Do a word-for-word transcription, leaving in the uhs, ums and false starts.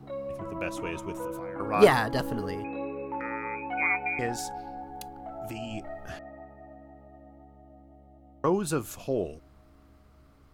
I think the best way is with the fire rod. Yeah, definitely. Is the rows of hole